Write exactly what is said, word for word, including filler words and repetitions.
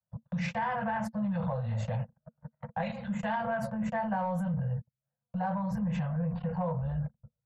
تو شهر بحث کنیم یا خارج از شهر. اگه تو شهر بحث کنیم شهر لوازم داره، لوازمش هم ببین کتابه،